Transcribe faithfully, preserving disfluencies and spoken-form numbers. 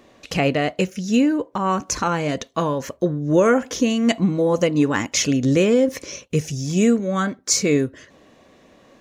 Cada, if you are tired of working more than you actually live, if you want to